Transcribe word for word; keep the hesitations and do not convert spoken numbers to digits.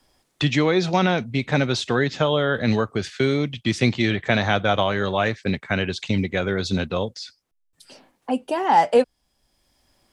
Did you always want to be kind of a storyteller and work with food? Do you think you kind of had that all your life and it kind of just came together as an adult? I get it.